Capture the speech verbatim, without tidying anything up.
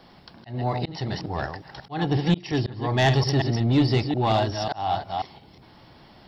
and more intimate work. One of the features of Romanticism in music was uh,